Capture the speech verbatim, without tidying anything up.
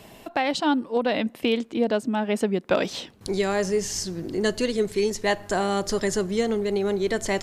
Vorbeischauen oder empfehlt ihr, dass man reserviert bei euch? Ja, es ist natürlich empfehlenswert äh, zu reservieren und wir nehmen jederzeit